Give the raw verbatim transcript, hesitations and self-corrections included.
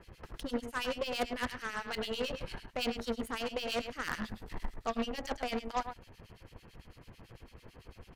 king size bed นะคะวันนี้เป็น king size bed ค่ะตรงนี้ก็จะเป็นโต๊ะ